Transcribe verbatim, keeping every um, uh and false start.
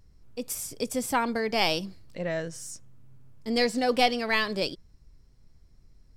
It's it's a somber day. It is. And there's no getting around it.